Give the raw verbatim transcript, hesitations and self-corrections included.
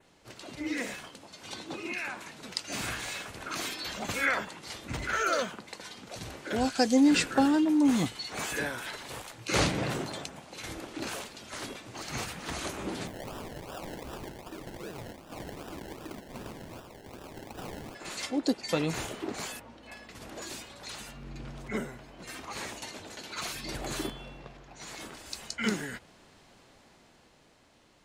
Pô, cadê minha espada, mano? Puta que pariu.